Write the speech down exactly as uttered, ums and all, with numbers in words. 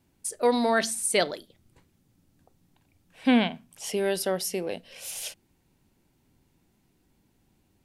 or more silly? Hmm. Serious or silly?